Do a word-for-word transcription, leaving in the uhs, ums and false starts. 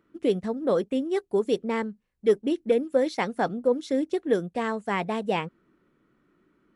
truyền thống nổi tiếng nhất của Việt Nam, được biết đến với sản phẩm gốm sứ chất lượng cao và đa dạng.